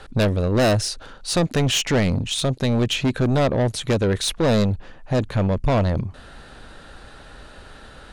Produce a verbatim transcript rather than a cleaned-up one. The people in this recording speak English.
Nevertheless, something strange, something which he could not altogether explain, had come upon him.